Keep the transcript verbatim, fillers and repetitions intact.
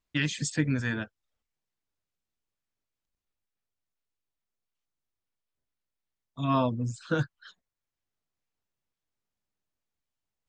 يعيش في السجن زي ده. اه بس